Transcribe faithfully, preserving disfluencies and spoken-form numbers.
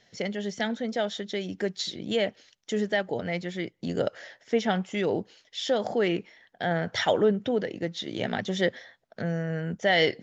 现在就是乡村教师这一个职业，就是在国内就是一个非常具有社会嗯、呃、讨论度的一个职业嘛，就是嗯，在